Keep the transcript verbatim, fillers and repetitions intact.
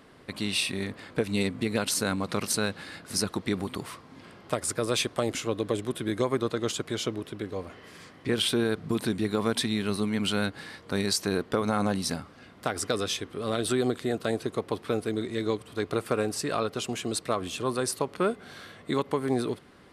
Jakiejś pewnie biegaczce, amatorce w zakupie butów. Tak, zgadza się, pani przyszła dobrać buty biegowe, do tego jeszcze pierwsze buty biegowe. Pierwsze buty biegowe, czyli rozumiem, że to jest pełna analiza. Tak, zgadza się. Analizujemy klienta nie tylko pod względem jego tutaj preferencji, ale też musimy sprawdzić rodzaj stopy i odpowiedni